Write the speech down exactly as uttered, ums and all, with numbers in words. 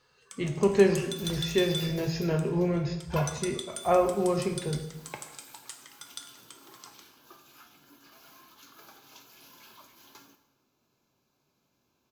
Il protège le siège du National Women's Party à Washington.